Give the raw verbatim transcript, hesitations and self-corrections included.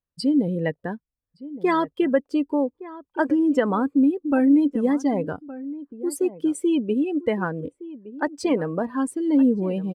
مجھے نہیں لگتا کہ آپ کے بچے کو اگلی جماعت میں پڑھنے دیا جائے گا۔ اسے کسی بھی امتحان میں اچھے نمبر حاصل نہیں ہوئے ہیں۔